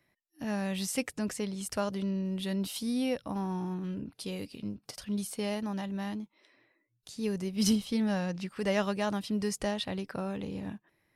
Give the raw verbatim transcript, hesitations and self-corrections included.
Euh, je sais que donc c'est l'histoire d'une jeune fille en... qui est une... peut-être une lycéenne en Allemagne, qui au début du film, euh, du coup d'ailleurs regarde un film d'Eustache à l'école et, euh,